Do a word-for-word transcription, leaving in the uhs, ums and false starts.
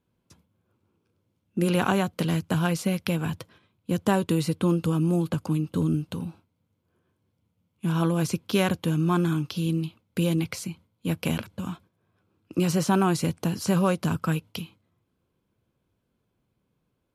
Vilja ajattelee, että haisee kevät ja täytyisi tuntua muulta kuin tuntuu. Ja haluaisi kiertyä manaan kiinni pieneksi ja kertoa. Ja se sanoisi, että se hoitaa kaikki.